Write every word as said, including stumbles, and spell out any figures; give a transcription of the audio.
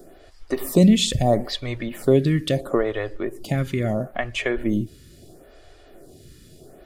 The finished eggs may be further decorated with caviar, anchovy,